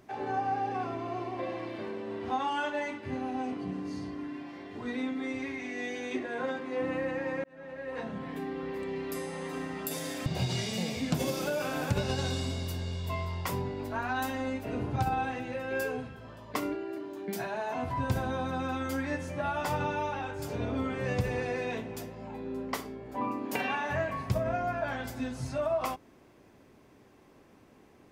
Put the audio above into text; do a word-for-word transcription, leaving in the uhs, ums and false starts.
Heartache, I guess we meet again. We were like a fire after it starts to rain. At first it's so